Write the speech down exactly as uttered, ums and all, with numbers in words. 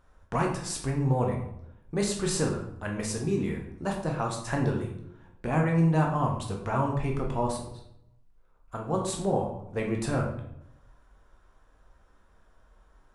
Bright spring morning, Miss Priscilla and Miss Amelia left the house tenderly, bearing in their arms the brown paper parcels, and once more they returned.